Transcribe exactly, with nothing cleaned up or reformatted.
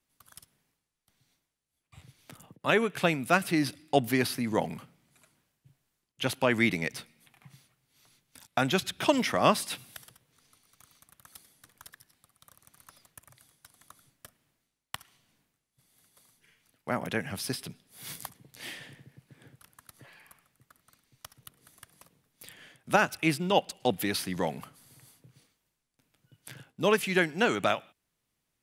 I would claim that is obviously wrong, just by reading it. And just to contrast, wow, I don't have system. That is not obviously wrong. Not if you don't know about